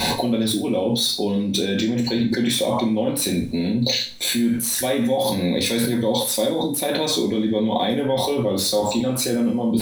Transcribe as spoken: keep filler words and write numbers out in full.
aufgrund deines Urlaubs und äh, dementsprechend könnte ich so ab dem neunzehnten für zwei Wochen, ich weiß nicht, ob du auch zwei Wochen Zeit hast oder lieber nur eine Woche, weil es auch finanziell dann immer ein bisschen